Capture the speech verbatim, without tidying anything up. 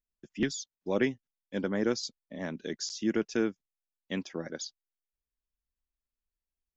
diffuse, bloody, edematous and exudative enteritis.